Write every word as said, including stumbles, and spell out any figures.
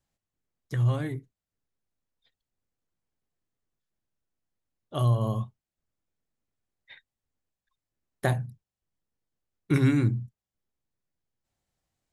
Trời ơi. Ờ. Ta. Ừ.